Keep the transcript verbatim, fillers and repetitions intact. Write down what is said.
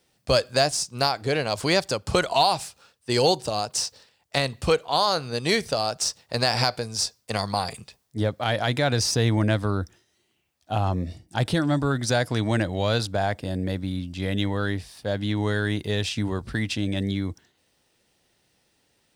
But that's not good enough. We have to put off the old thoughts and put on the new thoughts, and that happens in our mind. Yep. I, I got to say, whenever, um, I can't remember exactly when it was, back in maybe January, February-ish, you were preaching, and you